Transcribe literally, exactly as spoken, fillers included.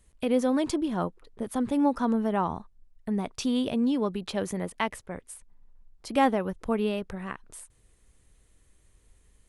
It is only to be hoped that something will come of it all, and that T and you will be chosen as experts, together with Portier perhaps.